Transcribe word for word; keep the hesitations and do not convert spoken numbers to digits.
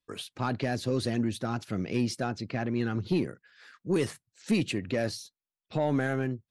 podcast host Andrew Stotz from A. Stotz Academy, and I'm here with featured guest Paul Merriman,